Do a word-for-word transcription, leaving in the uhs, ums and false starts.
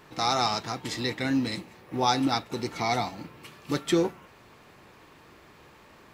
बता रहा था पिछले टर्न में, वो आज मैं आपको दिखा रहा हूँ। बच्चों